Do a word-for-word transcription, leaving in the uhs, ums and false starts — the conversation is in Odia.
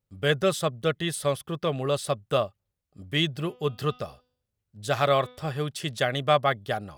ବେଦ ଶବ୍ଦଟି ସଂସ୍କୃତ ମୂଳ ଶବ୍ଦ 'ବିଦ୍'ରୁ ଉଦ୍ଧୃତ, ଯାହାର ଅର୍ଥ ହେଉଛି ଜାଣିବା ବା ଜ୍ଞାନ ।